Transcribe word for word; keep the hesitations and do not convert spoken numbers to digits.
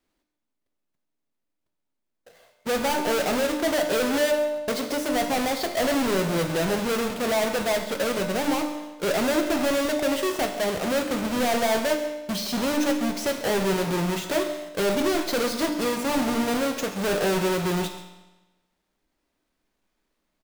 Ya ben e, Amerika'da evle açıkçası vatandaşlık alınmıyor diye biliyorum. Diğer ülkelerde belki öyledir ama e, Amerika genelinde konuşursak da yani Amerika gibi yerlerde işçiliğin çok yüksek olduğunu duymuştum. E, bir de çalışacak insan bulmanın çok zor olduğunu duymuştum.